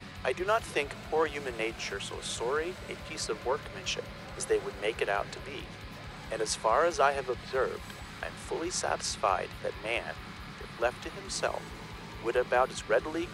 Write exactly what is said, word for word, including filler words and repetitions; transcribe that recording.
I do not think poor human nature so sorry a piece of workmanship as they would make it out to be, and as far as I have observed, I am fully satisfied that man, if left to himself, would about as readily